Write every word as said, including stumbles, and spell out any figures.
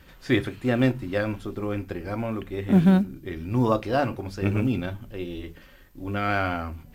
Sí, efectivamente, ya nosotros entregamos lo que es el, uh-huh. el nudo aquedano, como se uh-huh. denomina, eh, una